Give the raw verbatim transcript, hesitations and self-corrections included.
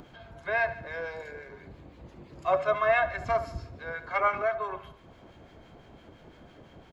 ve e, atamaya esas e, kararlar doğrultusunda